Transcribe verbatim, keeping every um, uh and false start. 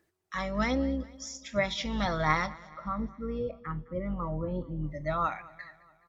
I went stretching my legs clumsily and feeling my way in the dark.